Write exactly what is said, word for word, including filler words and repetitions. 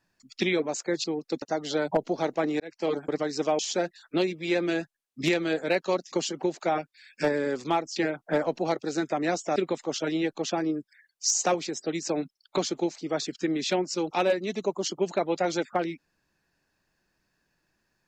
w trio basketu, to także o puchar pani rektor rywalizowało. No i bijemy Bijemy rekord, koszykówka w marcie o puchar prezydenta miasta, tylko w Koszalinie. Koszalin stał się stolicą koszykówki właśnie w tym miesiącu, ale nie tylko koszykówka, bo także w hali